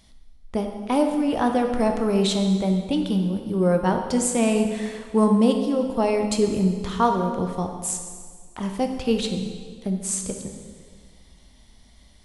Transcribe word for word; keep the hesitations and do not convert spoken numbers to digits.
that every other preparation than thinking what you are about to say will make you acquire two intolerable faults: affectation and stiffness.